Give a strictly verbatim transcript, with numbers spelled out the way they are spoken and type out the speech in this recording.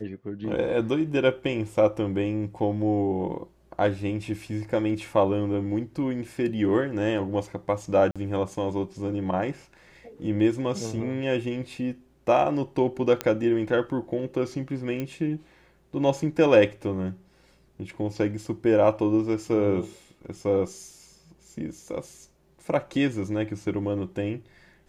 mágico, eu diria. É doideira pensar também como a gente, fisicamente falando, é muito inferior, né, em algumas capacidades em relação aos outros animais, e mesmo Uhum. assim a gente tá no topo da cadeia alimentar por conta simplesmente do nosso intelecto, né? A gente consegue superar todas essas, Sim. essas, essas fraquezas, né, que o ser humano tem